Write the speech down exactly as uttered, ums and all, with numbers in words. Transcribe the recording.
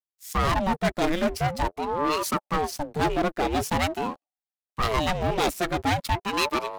Sir ମୋତେ କହିଲେ ଯେ ଯଦି ମୁଁ ଏଇ ସପ୍ତାହ ସୁଦ୍ଧା ମୋର କାମ ସାରିଦିଏ ତାହେଲେ ମୁଁ ମାସକ ପାଇଁ ଛୁଟି ନେଇପାରିବି।